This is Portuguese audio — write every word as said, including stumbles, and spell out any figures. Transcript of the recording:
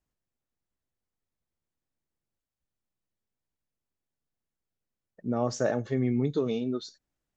Nossa, é um filme muito lindo.